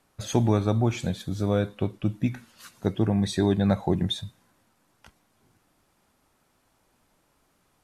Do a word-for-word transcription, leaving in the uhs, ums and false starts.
Особую озабоченность вызывает тот тупик, в котором мы сегодня находимся.